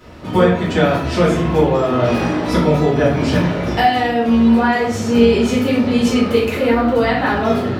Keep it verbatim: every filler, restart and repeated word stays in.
Poème que tu as choisi pour euh, ce concours de la prochaine? euh, Moi, j'étais obligée d'écrire un poème avant